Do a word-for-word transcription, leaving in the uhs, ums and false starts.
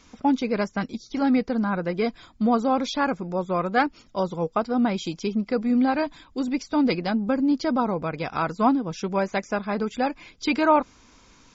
Afg'on chegarasidan ikki kilometr naridagi Mozori Sharif bozorida oziq-ovqat va maishiy texnika buyumlari O'zbekistondagidan bir necha barobarga arzon va shu bois aksar haydovchilar chegara